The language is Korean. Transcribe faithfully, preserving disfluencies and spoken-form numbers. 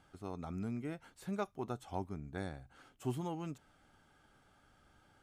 그래서 남는 게 생각보다 적은데 조선업은